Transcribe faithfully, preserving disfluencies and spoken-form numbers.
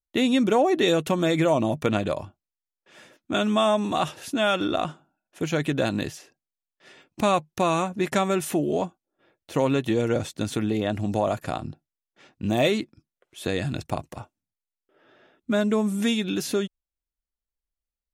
Det är ingen bra idé att ta med granaporna idag. Men mamma, snälla, försöker Dennis. Pappa, vi kan väl få? Trollet gör rösten så len hon bara kan. Nej, säger hennes pappa. Men de vill så...